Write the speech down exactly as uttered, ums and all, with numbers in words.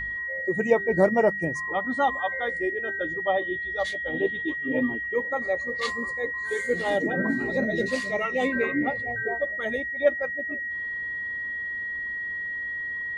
तो फिर ये अपने घर में रखें इसको। डॉक्टर साहब, आपका एक देरीना तजुर्बा है, ये चीज़ आपने पहले भी देखी है। जो कल नेशनल कॉन्फ्रेंस का एक स्टेटमेंट आया था, अगर इलेक्शन कराना ही नहीं था तो पहले ही क्लियर करते कि